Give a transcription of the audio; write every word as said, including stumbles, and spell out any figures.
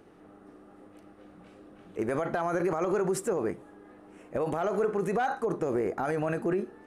এই ব্যাপারটা আমাদেরকে ভালো করে বুঝতে হবে এবং ভালো করে প্রতিবাদ করতে হবে। আমি মনে করি